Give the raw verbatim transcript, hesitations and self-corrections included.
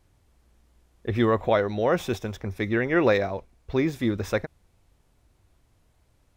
If you require more assistance configuring your layout, please view the second